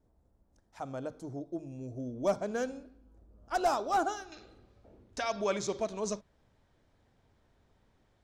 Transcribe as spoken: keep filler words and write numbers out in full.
hamalatuhu ummuhu wahnan ala wahan, tabu alizopata unaweza